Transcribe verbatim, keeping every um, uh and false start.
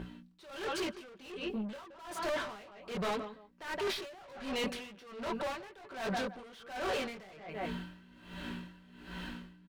চলচ্চিত্রটি ব্লকবাস্টার হয় এবং তাকে সেরা অভিনেত্রীর জন্য কর্ণাটক রাজ্য পুরস্কারও এনে দেয়।